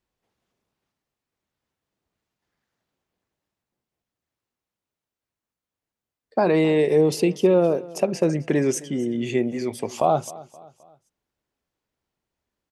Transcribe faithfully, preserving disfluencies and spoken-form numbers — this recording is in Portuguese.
Cara, eh, eu sei que a sabe essas empresas que higienizam sofás?